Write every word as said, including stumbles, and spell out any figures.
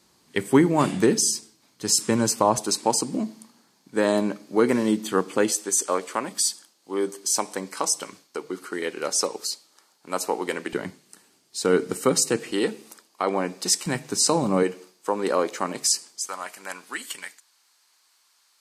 If we want this to spin as fast as possible, then we're going to need to replace this electronics with something custom that we've created ourselves. And that's what we're going to be doing. So the first step here, I want to disconnect the solenoid from the electronics so that I can then reconnect.